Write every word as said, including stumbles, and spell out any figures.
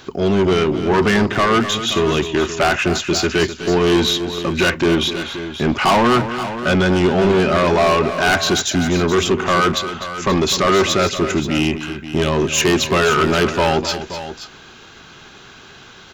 only the warband cards, so like your faction-specific poise, objectives, and power, and then you only are allowed access to universal cards from the starter sets, which would be, you know, Shadespire or Nightvault,